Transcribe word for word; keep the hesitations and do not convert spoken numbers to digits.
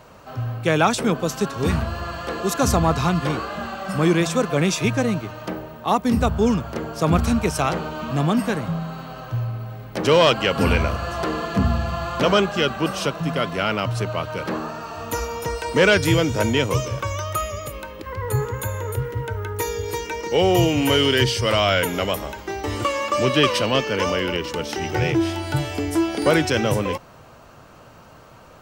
कैलाश में उपस्थित हुए हैं, उसका समाधान भी मयूरेश्वर गणेश ही करेंगे। आप इनका पूर्ण समर्थन के साथ नमन करें। जो आज्ञा भोलेनाथ। नमन की अद्भुत शक्ति का ज्ञान आपसे पाकर मेरा जीवन धन्य हो गया। ओम मयूरेश्वराय नमः। मुझे क्षमा करें मयूरेश्वर श्री गणेश, परिचय न होने